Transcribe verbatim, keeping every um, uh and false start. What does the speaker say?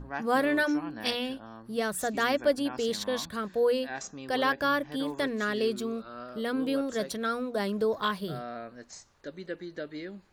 वर्णम ऐं या सदाइप जी पेशकश खां पोइ कलाकार कीर्तन नाले जूं लंबियूं रचनाऊं ॻाईंदो आहे।